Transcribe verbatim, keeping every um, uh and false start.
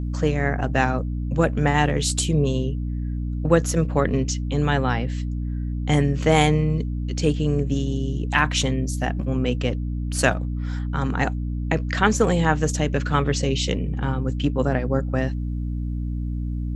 clear about what matters to me, what's important in my life, and then taking the actions that will make it so. Um, I, I constantly have this type of conversation um, with people that I work with.